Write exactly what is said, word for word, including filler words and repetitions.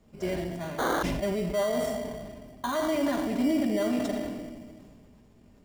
did in fact. And we both, oddly enough, we didn't even know each other.